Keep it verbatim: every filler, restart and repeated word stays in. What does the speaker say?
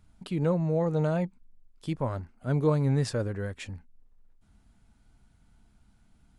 Think you know more than I? Keep on. I'm going in this other direction.